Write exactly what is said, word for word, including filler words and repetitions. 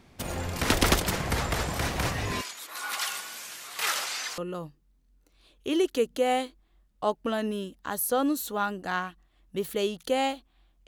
Lolo ili keke okplani asonu swanga befleike